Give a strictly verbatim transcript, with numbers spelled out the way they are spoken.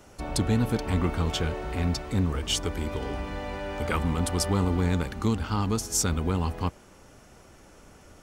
To benefit agriculture and enrich the people, the government was well aware that good harvests and a well-off population